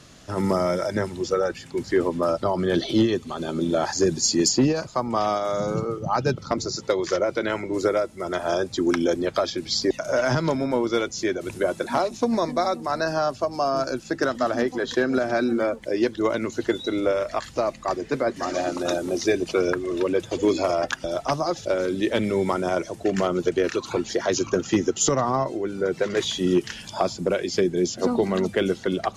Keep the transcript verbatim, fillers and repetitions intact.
هم أنا من الوزراء بيكون فيهم نوع من الحياد معناها من الأحزاب السياسية. فما عدد خمسة ستة وزارات أنا من الوزارات معناها أنت والنقاش اللي بيصير أهم هما وزارة السيادة بطبيعة الحال. ثم من بعد معناها فما الفكرة نتاع الهيكلة الشاملة. هل يبدو أنه فكرة الأقطاب قاعدة تبعد معناها ما زالت ولات حظوظها أضعف، لأنه معناها الحكومة ماذا بها تدخل في حيز التنفيذ بسرعة والتمشي حسب رأي سيد رئيس الحكومة المكلف في الأقطاب